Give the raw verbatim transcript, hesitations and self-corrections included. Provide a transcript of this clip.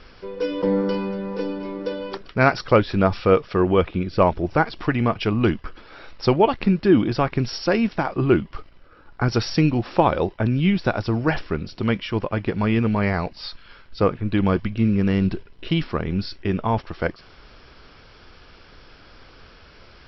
Now that's close enough for, for a working example. That's pretty much a loop. So what I can do is I can save that loop as a single file and use that as a reference to make sure that I get my in and my outs, so I can do my beginning and end keyframes in After Effects.